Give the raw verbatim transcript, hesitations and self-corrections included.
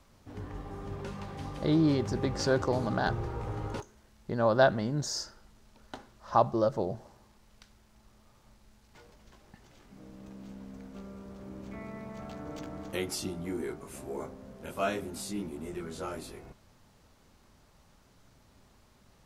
Hey, it's a big circle on the map. You know what that means? Hub level. Ain't seen you here before. If I haven't seen you, neither has Isaac.